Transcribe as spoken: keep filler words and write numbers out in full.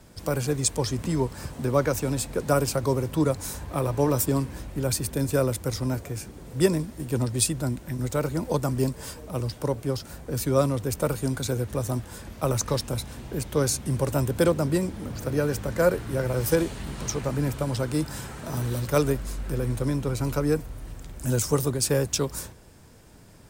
para ese dispositivo de vacaciones y dar esa cobertura a la población y la asistencia a las personas que vienen y que nos visitan en nuestra región, o también a los propios ciudadanos de esta región que se desplazan a las costas. Esto es importante, pero también me gustaría destacar y agradecer, y por eso también estamos aquí, al alcalde del Ayuntamiento de San Javier, el esfuerzo que se ha hecho